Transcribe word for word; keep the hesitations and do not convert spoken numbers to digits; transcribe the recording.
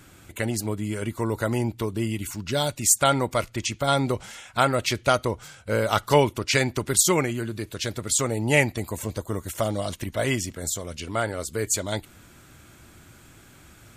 meccanismo di ricollocamento dei rifugiati, stanno partecipando, hanno accettato, eh, accolto cento persone, io gli ho detto cento persone è niente in confronto a quello che fanno altri paesi, penso alla Germania, alla Svezia, ma anche